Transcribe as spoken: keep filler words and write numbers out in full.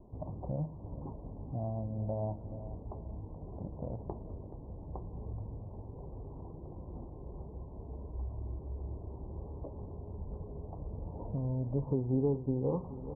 Okay, and uh, so this is zero zero.